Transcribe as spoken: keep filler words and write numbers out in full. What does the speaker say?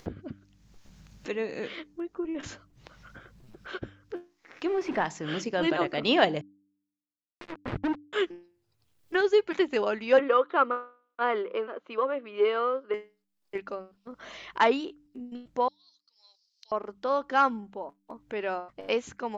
Pero... Eh... Muy curioso. ¿Qué música hace? ¿Música bueno, para caníbales? No sé, pero se volvió loca mal. Si vos ves videos de, del con, ahí por, por todo campo, pero es como